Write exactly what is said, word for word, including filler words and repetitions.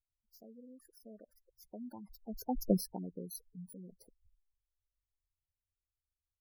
Cellulose sodas spun back as asbestos fibers and gelatin.